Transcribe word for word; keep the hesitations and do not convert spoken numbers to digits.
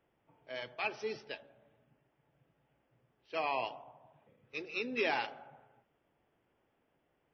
uh, persistent. So, in India,